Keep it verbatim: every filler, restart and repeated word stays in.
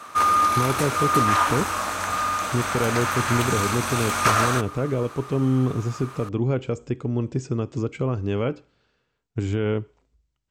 No a tak celkom úspech. Niektoré boli celkom dobre hodnotené, obsahované a tak, ale potom zase tá druhá časť tej komunity sa na to začala hnevať, že